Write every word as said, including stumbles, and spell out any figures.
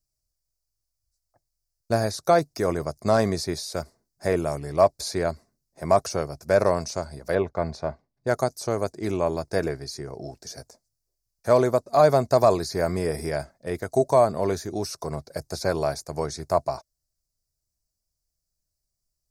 Lähes kaikki olivat naimisissa, heillä oli lapsia, he maksoivat veronsa ja velkansa ja katsoivat illalla televisiouutiset. He olivat aivan tavallisia miehiä, eikä kukaan olisi uskonut, että sellaista voisi tapahtua.